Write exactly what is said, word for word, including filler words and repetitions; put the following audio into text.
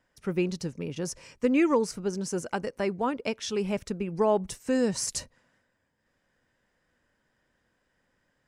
preventative measures. The new rules for businesses are that they won't actually have to be robbed first.